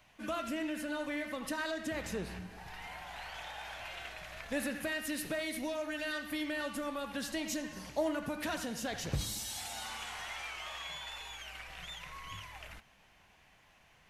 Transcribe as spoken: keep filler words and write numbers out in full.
Bugs Henderson over here from Tyler, Texas. This is Fancy Space, world-renowned female drummer of distinction on the percussion section.